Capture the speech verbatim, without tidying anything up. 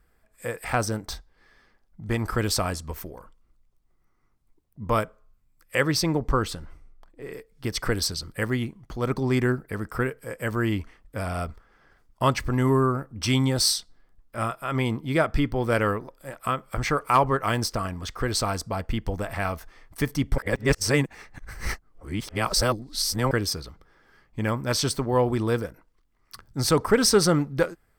it hasn't been criticized before. But every single person gets criticism. Every political leader, every every uh, entrepreneur, genius. Uh, I mean, you got people that are, I'm, I'm sure Albert Einstein was criticized by people that have fifty points. We got criticism. You know, that's just the world we live in. And so criticism